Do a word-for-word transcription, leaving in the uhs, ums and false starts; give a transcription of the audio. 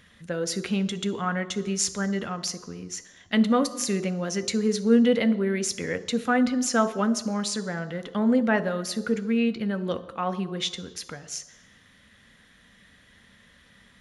those who came to do honor to these splendid obsequies, and most soothing was it to his wounded and weary spirit to find himself once more surrounded only by those who could read in a look all he wished to express.